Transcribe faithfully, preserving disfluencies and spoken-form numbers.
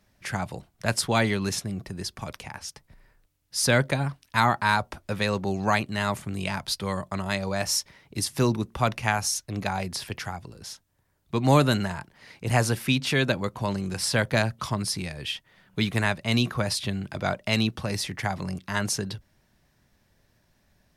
travel. That's why you're listening to this podcast. Cerca, our app, available right now from the App Store on iOS, is filled with podcasts and guides for travelers. But more than that, it has a feature that we're calling the Cerca Concierge, where you can have any question about any place you're traveling answered